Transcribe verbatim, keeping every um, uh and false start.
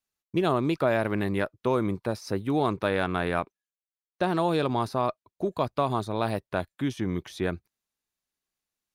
Minä olen Mika Järvinen ja toimin tässä juontajana ja tähän ohjelmaan saa kuka tahansa lähettää kysymyksiä.